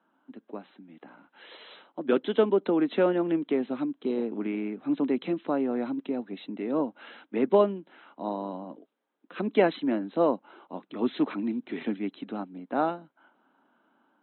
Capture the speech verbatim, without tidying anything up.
듣고 왔습니다. 어, 몇 주 전부터 우리 최원 형님께서 함께 우리 황성대 캠프파이어에 함께하고 계신데요. 매번 어, 함께 하시면서 어, 여수 강림교회를 위해 기도합니다.